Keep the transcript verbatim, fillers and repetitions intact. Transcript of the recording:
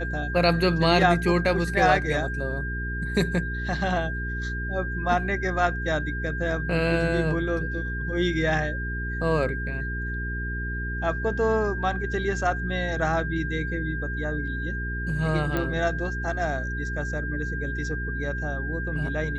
था। पर अब जब मार दी चोट अब उसके बाद क्या मतलब? अब मारने के बाद क्या दिक्कत है, अब कुछ भी बोलो तो हो ही गया है। और क्या, आपको तो मान के चलिए साथ में रहा भी, देखे भी, बतिया भी लिए। हाँ, लेकिन जो हाँ। मेरा दोस्त था ना, जिसका सर मेरे से गलती से फूट गया था, वो तो मिला ही नहीं।